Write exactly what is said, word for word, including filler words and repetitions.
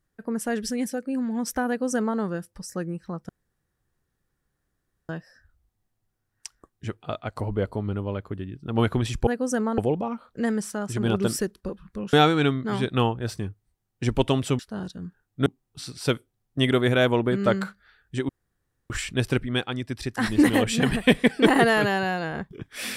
jako myslela, že by se něco takového mohlo stát jako Zemanovi v posledních letech. Že, a, a koho by jako jmenoval jako dědic? Nebo jako myslíš po, jako Zeman, po volbách? Nemyslela jsem budu ten... sit po, po, po... Já vím jenom, no. že no, jasně. Že potom, co no, se někdo vyhraje volby, mm. tak že už, už nestrpíme ani ty tři týdny s Milošem. ne, ne, ne, ne, ne.